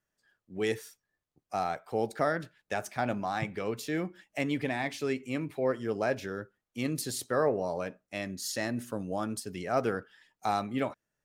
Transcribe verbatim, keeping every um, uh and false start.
with uh, Coldcard. That's kind of my go-to. And you can actually import your ledger into Sparrow Wallet and send from one to the other. Um, you don't